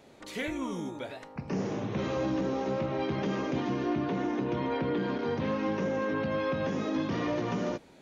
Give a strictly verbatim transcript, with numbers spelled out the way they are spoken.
Tube.